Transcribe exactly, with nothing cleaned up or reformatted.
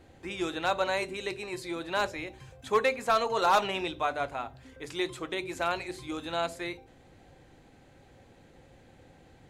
योजना बनाई थी, लेकिन इस योजना से छोटे किसानों को लाभ नहीं मिल पाता था। इसलिए छोटे किसान इस योजना से